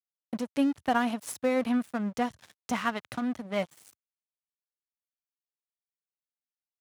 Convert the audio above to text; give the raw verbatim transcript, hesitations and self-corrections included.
And to think that I have spared him from death to have it come to this.